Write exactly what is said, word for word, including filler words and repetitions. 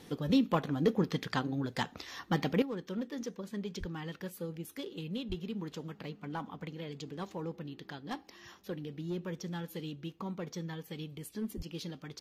வந்து இம்பார்ட்டன்ட் வந்து கொடுத்துட்டு இருக்காங்க உங்களுக்கு. மற்றபடி ஒரு தொண்ணூத்தஞ்சு பர்சன்டேஜுக்கு மேல இருக்க சர்வீஸ்க்கு எனி டிகிரி முடிச்சவங்க ட்ரை பண்ணலாம் அப்படிங்கிற எலிஜிபிள் தான் ஃபாலோ பண்ணிட்டு இருக்காங்க. ஸோ நீங்க பிஏ படிச்சிருந்தாலும் சரி, பிகாம் படிச்சிருந்தாலும் சரி, டிஸ்டன்ஸ் எஜுகேஷன்ல படிச்சு